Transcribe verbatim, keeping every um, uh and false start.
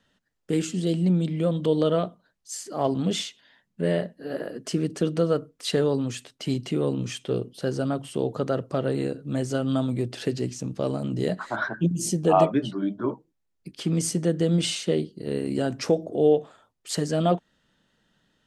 beş yüz elli milyon dolara almış ve e, Twitter'da da şey olmuştu, T T olmuştu. Sezen Aksu o kadar parayı mezarına mı götüreceksin falan diye. Kimisi de Abi demiş, duydum. kimisi de demiş şey e, yani çok o Sezen Aksu